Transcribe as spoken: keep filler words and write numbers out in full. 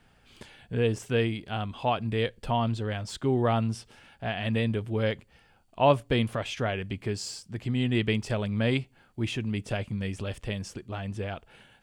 There's the um, heightened times around school runs and end of work. I've been frustrated because the community have been telling me we shouldn't be taking these left-hand slip lanes out.